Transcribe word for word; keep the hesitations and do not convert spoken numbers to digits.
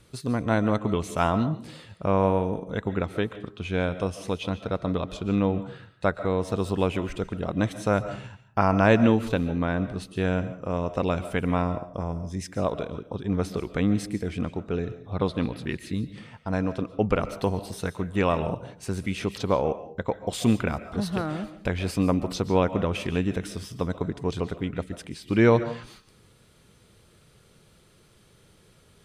Jsem najednou jako byl sám, jako grafik, protože ta slečna, která tam byla přede mnou, tak se rozhodla, že už to jako dělat nechce. A najednou v ten moment prostě tahle firma získala od, od investorů penízky, takže nakoupili hrozně moc věcí a najednou ten obrat toho, co se jako dělalo, se zvýšil třeba o jako osmkrát prostě. Aha. Takže jsem tam potřeboval jako další lidi, tak jsem se tam jako vytvořil takový grafický studio.